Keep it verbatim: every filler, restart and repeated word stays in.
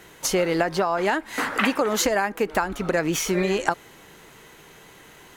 La gioia di conoscere anche tanti bravissimi